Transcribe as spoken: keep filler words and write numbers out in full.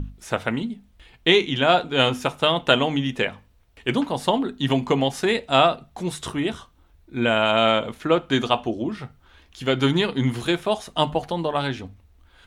sa famille, et il a un certain talent militaire. Et donc ensemble, ils vont commencer à construire la flotte des drapeaux rouges, qui va devenir une vraie force importante dans la région.